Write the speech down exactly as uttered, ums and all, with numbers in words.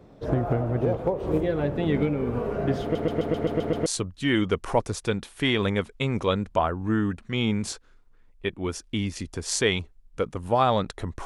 Again, I think you're going to subdue the Protestant feeling of England by rude means. It was easy to see that the violent compression